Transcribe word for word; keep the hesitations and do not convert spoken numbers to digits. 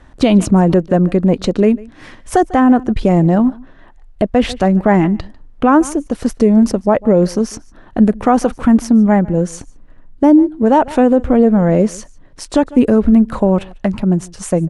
Jane smiled at them good-naturedly, sat down at the piano, a Bechstein grand, glanced at the festoons of white roses and the cross of crimson ramblers, then, without further preliminaries, struck the opening chord and commenced to sing.